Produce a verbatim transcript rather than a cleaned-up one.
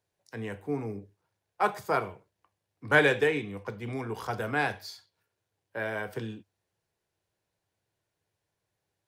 أن يكونوا أكثر بلدين يقدمون له خدمات في